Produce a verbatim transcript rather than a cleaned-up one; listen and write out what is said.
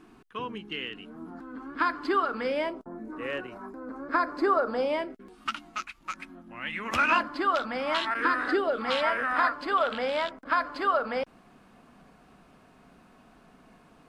Call me Daddy. Hop to it, man. Daddy. Hop to it, man. Why, you little... Hop to it, man. Hop to it, man. Hop to it, man. Hop to it, man.